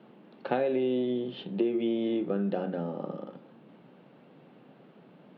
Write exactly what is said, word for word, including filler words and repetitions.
Kailash Devi Vandana.